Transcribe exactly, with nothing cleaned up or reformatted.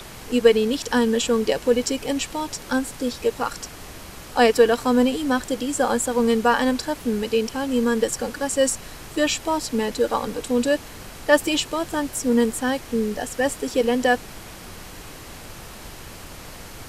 über die Nichteinmischung der Politik im Sport ans Licht gebracht. Ayatollah Khamenei machte diese Äußerungen bei einem Treffen mit den Teilnehmern des Kongresses für Sportmärtyrer und betonte, dass die Sportsanktionen zeigten, dass westliche Länder